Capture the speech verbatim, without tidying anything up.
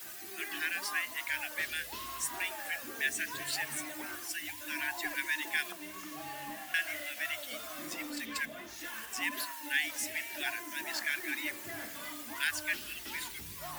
अठारह सय एकानब्बेमा Springfield Massachusetts संयुक्त राज्य अमेरिकामा अनि अमेरिकी जीव शिक्षक जेम्स नाइस्मिथद्वारा आविष्कार गरिएको बास्केटबल विश्वको